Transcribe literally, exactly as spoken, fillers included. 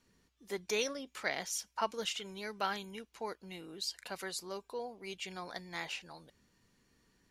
The "Daily Press", published in nearby Newport News, covers local, regional and national news.